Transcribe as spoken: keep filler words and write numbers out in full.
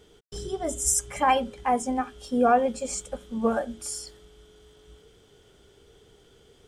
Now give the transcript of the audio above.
He was described as an archaeologist of words.